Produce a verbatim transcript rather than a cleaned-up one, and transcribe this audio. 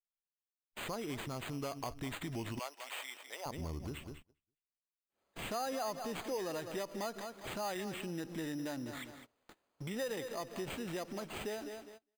Say esnasında abdesti bozulan kişi ne yapmalıdır? Sayı abdestli olarak yapmak sayın sünnetlerindendir. Bilerek abdestsiz yapmak ise